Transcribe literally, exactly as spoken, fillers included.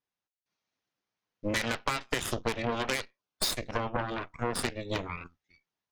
Nella parte superiore si trovano le croci di diamanti.